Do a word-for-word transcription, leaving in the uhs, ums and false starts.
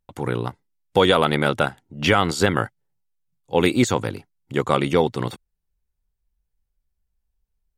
naapurilla, pojalla nimeltä John Zimmer, oli isoveli, joka oli joutunut